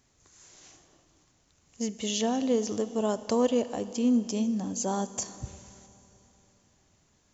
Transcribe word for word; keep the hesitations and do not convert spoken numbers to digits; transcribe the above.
сбежали из лаборатории один день назад